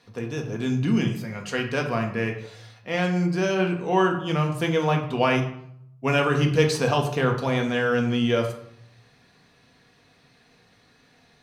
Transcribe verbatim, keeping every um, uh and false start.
But they did. They didn't do anything on trade deadline day. And, uh, or, you know, thinking like Dwight, whenever he picks the healthcare plan there in the uh,